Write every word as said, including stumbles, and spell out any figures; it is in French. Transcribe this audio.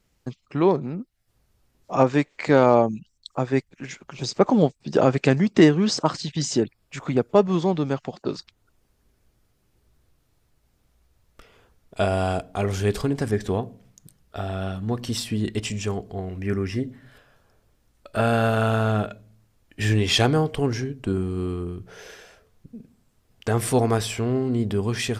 Un clone avec, euh, avec je ne sais pas comment on peut dire, avec un utérus artificiel. Du coup, il n'y a pas besoin de mère porteuse. Euh, alors, je vais être honnête avec toi. Euh, moi qui suis étudiant en biologie, euh, je n'ai jamais entendu de d'informations ni de recherche